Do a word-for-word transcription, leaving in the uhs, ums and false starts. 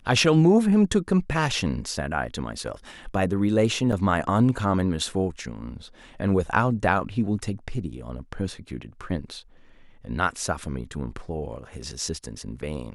I shall move him to compassion, said I to myself, by the relation of my uncommon misfortunes, and without doubt he will take pity on a persecuted prince, and not suffer me to implore his assistance in vain.